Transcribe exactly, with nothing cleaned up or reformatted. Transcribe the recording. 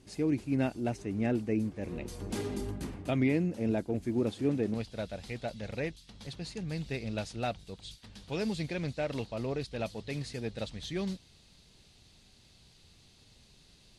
se origina la señal de Internet. También en la configuración de nuestra tarjeta de red, especialmente en las laptops, podemos incrementar los valores de la potencia de transmisión